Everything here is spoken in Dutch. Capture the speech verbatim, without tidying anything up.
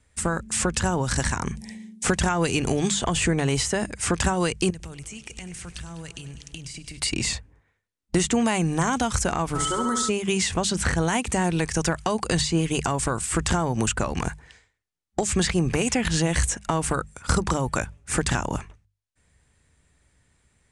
Ver, vertrouwen gegaan. Vertrouwen in ons als journalisten, vertrouwen in de politiek en vertrouwen in instituties. Dus toen wij nadachten over zomerseries, was het gelijk duidelijk dat er ook een serie over vertrouwen moest komen. Of misschien beter gezegd, over gebroken vertrouwen.